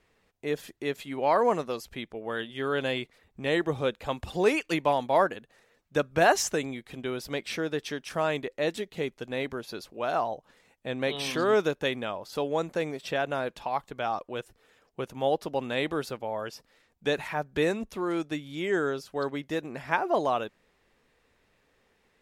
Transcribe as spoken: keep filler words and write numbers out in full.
if if you are one of those people where you're in a neighborhood completely bombarded, the best thing you can do is make sure that you're trying to educate the neighbors as well and make mm. sure that they know. So one thing that Chad and I have talked about with, with multiple neighbors of ours that have been through the years where we didn't have a lot of